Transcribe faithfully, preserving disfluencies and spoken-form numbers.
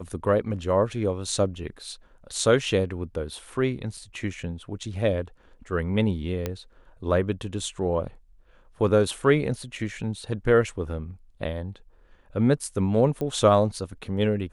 of the great majority of his subjects associated with those free institutions which he had, during many years, laboured to destroy, for those free institutions had perished with him, and, amidst the mournful silence of a community